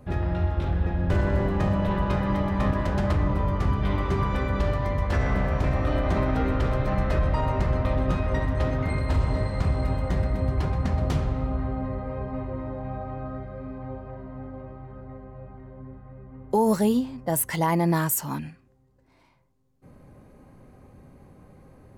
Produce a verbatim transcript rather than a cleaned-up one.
Ori, das kleine Nashorn.